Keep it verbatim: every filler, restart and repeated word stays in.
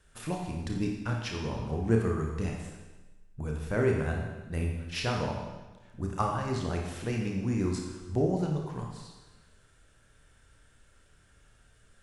flocking to the Acheron, or river of death, where the ferryman named Charon, with eyes like flaming wheels, bore them across.